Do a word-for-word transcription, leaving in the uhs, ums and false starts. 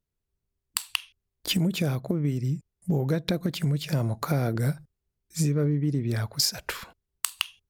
kimu kyakubiri bw'ogattako kimu kya mukaaga ziba bibiri bya kusatu.